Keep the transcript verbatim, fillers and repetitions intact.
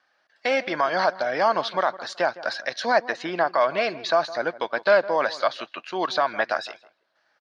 Eebimaa juhataja Jaanus Murakas teatas, et suhetes Hiinaga on eelmise aasta lõpuga tõepoolest astutud suur samm edasi.